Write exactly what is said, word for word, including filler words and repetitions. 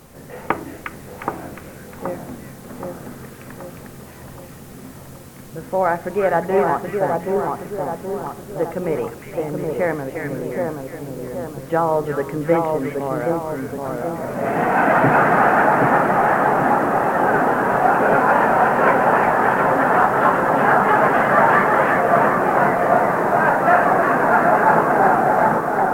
Before I forget, I do want to thank the committee and the chairman of the committee, the jaws of the convention for